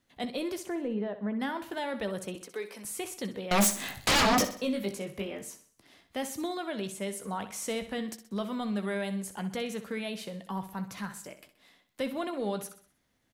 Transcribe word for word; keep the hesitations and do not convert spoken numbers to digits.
an industry leader renowned for their ability to brew consistent beers and innovative beers. Their smaller releases like Serpent, Love Among the Ruins and Days of Creation are fantastic. They've won awards